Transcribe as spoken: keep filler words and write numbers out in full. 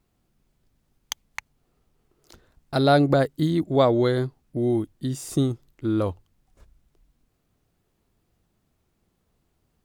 Alangba i wawɛ wo i si lɔ.